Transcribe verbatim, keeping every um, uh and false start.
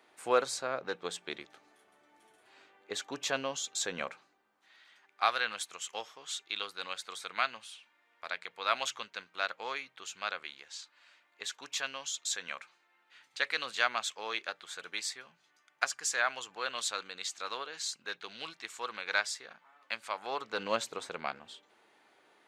fuerza de tu Espíritu. Escúchanos, Señor. Abre nuestros ojos y los de nuestros hermanos, para que podamos contemplar hoy tus maravillas. Escúchanos, Señor. Ya que nos llamas hoy a tu servicio, haz que seamos buenos administradores de tu multiforme gracia en favor de nuestros hermanos.